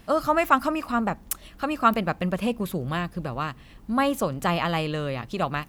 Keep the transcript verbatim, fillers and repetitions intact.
เออเขาไม่ฟังเขามีความแบบเขามีความเป็นแบบเป็นประเทศกูสูงมากคือแบบว่าไม่สนใจอะไรเลยอ่ะคิดออกไหม